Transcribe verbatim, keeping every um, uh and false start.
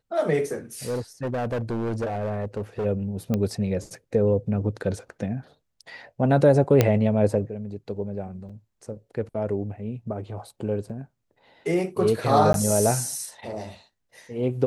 हाँ, make sense. अगर उससे ज्यादा दूर जा रहा है तो फिर हम उसमें कुछ नहीं कर सकते, वो अपना खुद कर सकते हैं। वरना तो ऐसा कोई है नहीं हमारे सर्कल में जितनों को मैं जानता हूँ, सबके पास रूम है ही, बाकी हॉस्टलर्स हैं। एक कुछ एक है वो खास जाने वाला। है। एक दो